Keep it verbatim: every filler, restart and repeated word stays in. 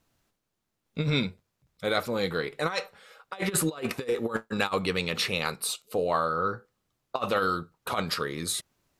Mm-hmm. I definitely agree. And I, I just like that we're now giving a chance for other countries